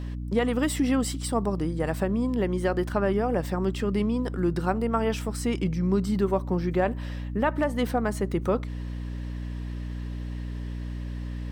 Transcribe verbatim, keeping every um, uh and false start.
Il y a les vrais sujets aussi qui sont abordés. Il y a la famine, la misère des travailleurs, la fermeture des mines, le drame des mariages forcés et du maudit devoir conjugal, la place des femmes à cette époque.